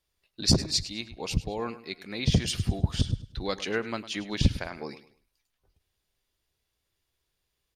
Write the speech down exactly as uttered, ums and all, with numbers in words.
Lisinski was born Ignatius Fuchs to a German Jewish family.